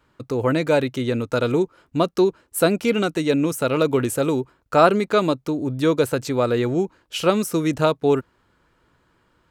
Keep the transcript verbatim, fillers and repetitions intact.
ಮತ್ತು ಹೊಣೆಗಾರಿಕೆಯನ್ನು ತರಲು ಮತ್ತು ಸಂಕೀರ್ಣತೆಯನ್ನು ಸರಳಗೊಳಿಸಲು ಕಾರ್ಮಿಕ ಮತ್ತು ಉದ್ಯೋಗ ಸಚಿವಾಲಯವು ಶ್ರಮ್ ಸುವಿಧಾ ಪೋರ್ಟಲ್